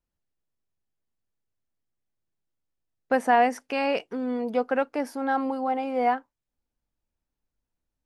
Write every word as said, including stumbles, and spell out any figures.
Pues sabes que mm, yo creo que es una muy buena idea